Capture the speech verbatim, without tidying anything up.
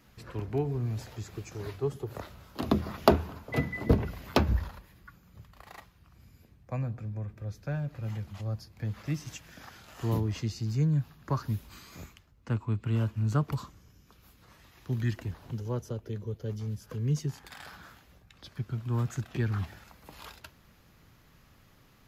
Турбовий у нас безключовий доступ. Панель приборов простая, пробег двадцать пять тысяч, плавающее сиденье, пахнет такой приятный запах. Пулбирки двадцатый год, одиннадцатый месяц, теперь как двадцать первый.